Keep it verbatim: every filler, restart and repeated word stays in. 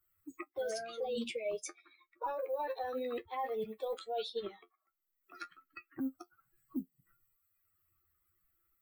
Let's play trade. Part one, um, Evan, dog's right here.